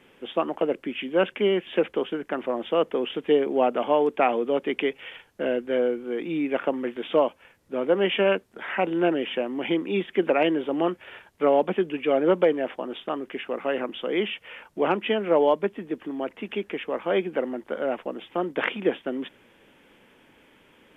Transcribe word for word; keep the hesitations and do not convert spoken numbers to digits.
افغانستان اونقدر پیچیده است که صرف توسط کنفرانس‌ها، توسط وعده‌ها و تعهداتی که در این رقم مجلس‌ها داده میشه حل نمیشه. مهم است که در عین زمان روابط دو جانبه بین افغانستان و کشورهای همسایش و همچنین روابط دیپلماتیک کشورهایی که در افغانستان دخیل هستند